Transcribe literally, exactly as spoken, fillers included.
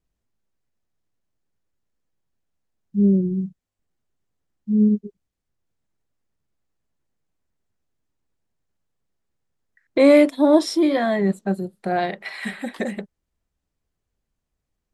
うん。うん。えー、楽しいじゃないですか、絶対。